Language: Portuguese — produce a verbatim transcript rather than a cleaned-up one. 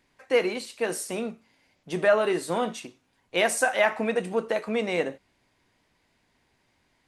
característica, assim, de Belo Horizonte, essa é a comida de boteco mineira.